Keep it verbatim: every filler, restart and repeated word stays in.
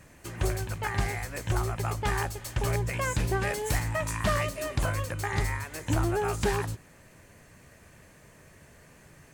Heard the man, it's all about that. Birthday suit and tie. You heard the man, it's all about that.